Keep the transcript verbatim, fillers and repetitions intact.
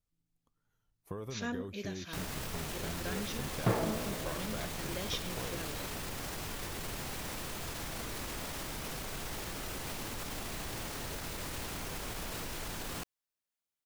Further negotiations between